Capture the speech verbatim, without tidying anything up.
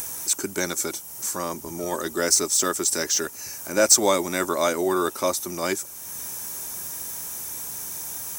this could benefit from a more aggressive surface texture, and that's why whenever I order a custom knife,